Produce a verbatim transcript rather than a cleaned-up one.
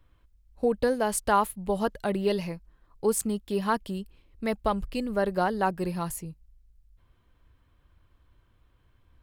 Hotel ਦਾ staff ਬਹੁਤ ਅੜੀਅਲ ਹੈ। ਉਸ ਨੇ ਕਿਹਾ ਕੀ ਮੈਂ ਪੰਪਕਿੰਨ ਵਰਗਾ ਲੱਗ ਰਿਹਾ ਸੀ।